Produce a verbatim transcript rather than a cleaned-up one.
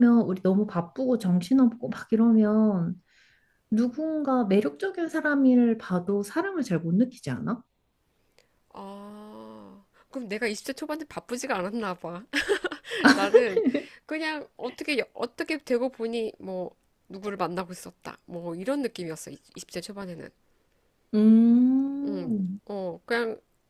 우리 너무 바쁘고 정신없고 막 이러면 누군가 매력적인 사람을 봐도 사랑을 잘 못 느끼지 않아? 아, 그럼 내가 이십 대 초반에 바쁘지가 않았나 봐. 나는 그냥 어떻게, 어떻게 되고 보니 뭐 누구를 만나고 있었다. 뭐 이런 느낌이었어. 이십 대 초반에는. 음, 음, 어, 그냥